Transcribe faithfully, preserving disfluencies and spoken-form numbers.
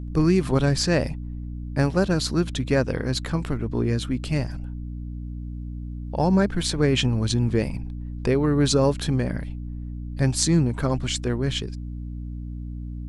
Believe what I say, and let us live together as comfortably as we can." All my persuasion was in vain. They were resolved to marry, and soon accomplished their wishes.